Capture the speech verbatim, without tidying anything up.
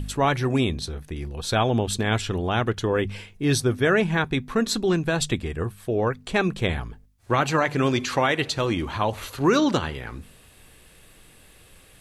Roger Wiens of the Los Alamos National Laboratory is the very happy principal investigator for ChemCam. Roger, I can only try to tell you how thrilled I am